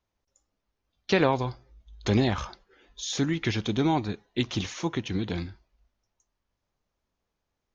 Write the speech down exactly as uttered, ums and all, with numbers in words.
Quel ordre ? Tonnerre ! Celui que je te demande et qu'il faut que tu me donnes.